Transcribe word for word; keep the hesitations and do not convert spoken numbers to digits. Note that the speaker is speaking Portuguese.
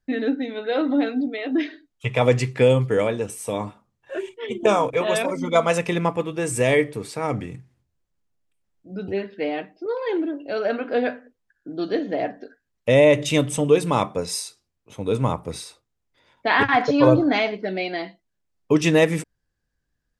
assim, meu Deus, morrendo de medo. Ficava de camper, olha só. Então, eu É, gostava de jogar mais aquele mapa do deserto, sabe? do deserto. Não lembro. Eu lembro que eu já... Do deserto. É, tinha, são dois mapas. São dois mapas. Esse Tá, ah, que eu tô tinha um de falando- neve também, né? O de neve